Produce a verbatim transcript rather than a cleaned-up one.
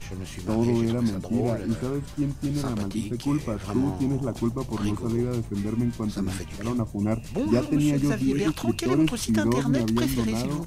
Todo era mentira, ¿y sabes quién tiene la maldita culpa? Tú tienes la culpa por no salir a defenderme en cuanto me empezaron a funar. Ya tenía yo diez suscriptores y dos me habían donado.